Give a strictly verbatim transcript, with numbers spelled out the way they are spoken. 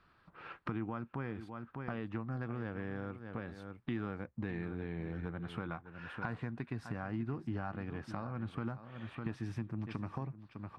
Pero igual, pues, igual, pues, eh, yo me alegro de haber, pues, ido de, de, de- de Venezuela. Hay gente que se ha ido y ha regresado a Venezuela y así se siente mucho mejor.